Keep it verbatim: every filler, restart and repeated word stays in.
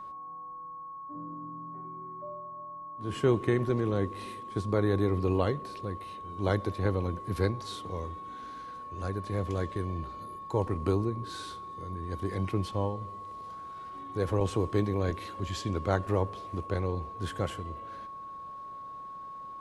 The show came to me like just by the idea of the light, like light that you have at like events, or light that you have like in corporate buildings, and you have the entrance hall. Therefore also a painting like what you see in the backdrop, the panel discussion.